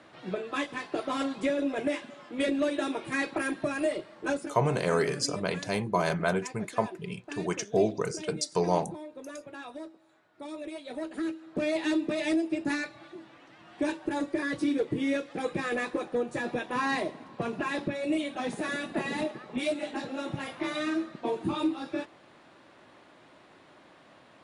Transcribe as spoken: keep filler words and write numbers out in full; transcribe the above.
Common areas are maintained by a management company to which all residents belong.